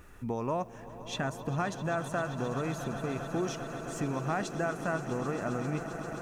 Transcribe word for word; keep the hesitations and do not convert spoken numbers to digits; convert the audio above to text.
بالا شصت و هشت درصد دارای سرفه خشک، سی و هشت درصد دارای علائم